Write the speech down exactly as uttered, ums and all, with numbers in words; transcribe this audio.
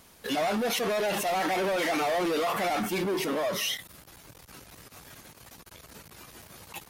La banda sonora estará a cargo del ganador del Oscar Atticus Ross.